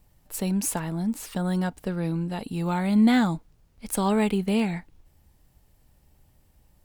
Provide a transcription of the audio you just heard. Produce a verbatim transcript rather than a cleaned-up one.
Same silence filling up the room that you are in now. It's already there.